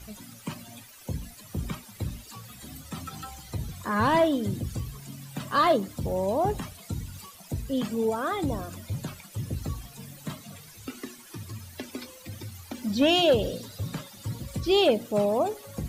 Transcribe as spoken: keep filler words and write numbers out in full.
I. I for iguana. J. J for